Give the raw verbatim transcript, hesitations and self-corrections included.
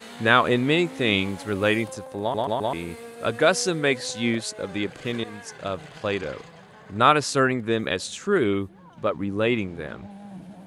Now, in many things relating to philosophy, Augustine makes use of the opinions of Plato, not asserting them as true, but relating them.